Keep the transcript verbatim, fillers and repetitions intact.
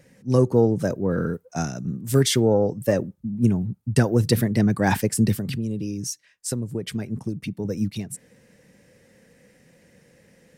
local, that were um, virtual, that, you know, dealt with different demographics and different communities, some of which might include people that you can't see.